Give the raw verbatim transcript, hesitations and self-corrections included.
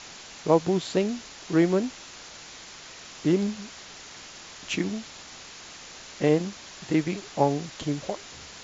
Robusten, Raymond, Lim Chew, and David Ong Kim Huat.